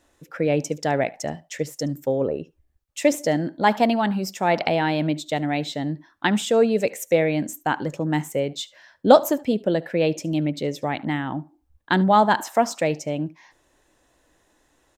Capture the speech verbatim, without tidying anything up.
creative director Tristan Fawley. Tristan, like anyone who's tried A I image generation, I'm sure you've experienced that little message. Lots of people are creating images right now. And while that's frustrating,